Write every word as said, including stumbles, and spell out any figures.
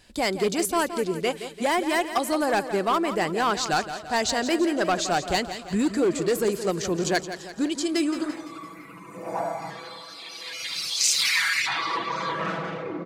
Gece saatlerinde yer yer azalarak devam eden yağışlar Perşembe gününe başlarken büyük ölçüde zayıflamış olacak. Gün içinde yurdum